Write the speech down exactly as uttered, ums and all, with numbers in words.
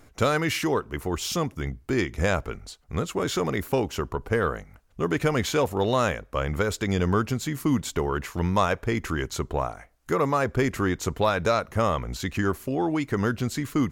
Time is short before something big happens, and that's why so many folks are preparing. They're becoming self-reliant by investing in emergency food storage from My Patriot Supply. Go to my patriot supply dot com and secure four-week emergency food